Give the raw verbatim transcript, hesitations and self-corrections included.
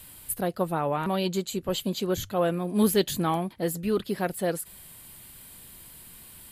strajkowała. Moje dzieci poświęciły szkołę muzyczną, zbiórki harcerskie.